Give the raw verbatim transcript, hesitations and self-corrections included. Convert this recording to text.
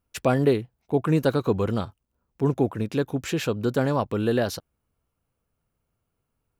देशपांडे, कोंकणी ताका खबर ना, पूण कोंकणींतले खुबशे शब्द ताणें वापरलेले आसात.